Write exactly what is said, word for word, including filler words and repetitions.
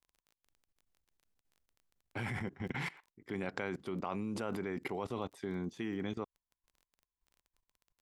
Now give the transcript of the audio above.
그 약간 좀 남자들의 교과서 같은 책이긴 해서